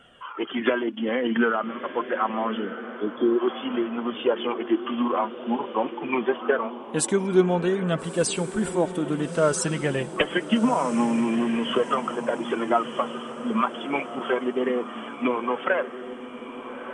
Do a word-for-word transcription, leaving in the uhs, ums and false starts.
et qu'ils allaient bien et il leur a même apporté à manger. Et que aussi les négociations étaient toujours en cours, donc nous espérons. Est-ce que vous demandez une implication plus forte de l'État sénégalais? Effectivement, nous, nous, nous souhaitons que l'État du Sénégal fasse le maximum pour faire libérer nos, nos frères.